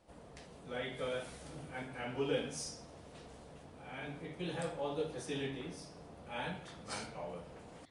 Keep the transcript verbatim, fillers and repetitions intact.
like uh, an ambulance, and it will have all the facilities and manpower.